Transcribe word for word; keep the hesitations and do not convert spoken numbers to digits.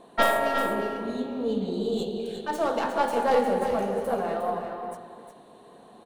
이님이 하셨는데 아까 제자리에서 연습하셨잖아요.